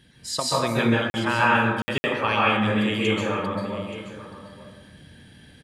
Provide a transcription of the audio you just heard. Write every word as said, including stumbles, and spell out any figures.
something that you can get behind and engage around.